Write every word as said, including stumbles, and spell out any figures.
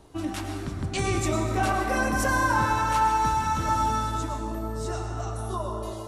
依旧高歌唱。